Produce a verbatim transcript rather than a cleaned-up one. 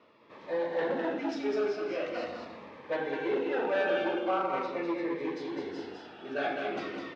And, and look at these results again, that the area where the good farm expenditure takes place is actually